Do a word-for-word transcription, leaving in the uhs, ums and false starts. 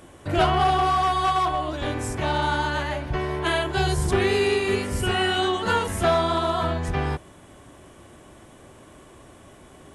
Golden sky and the sweet silver songs.